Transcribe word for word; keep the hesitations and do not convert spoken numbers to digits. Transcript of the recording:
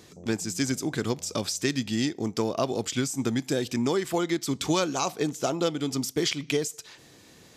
wenn ihr das jetzt angehört habt, auf Steady gehen und da Abo abschließen, damit ihr euch die neue Folge zu Thor Love and Thunder mit unserem Special Guest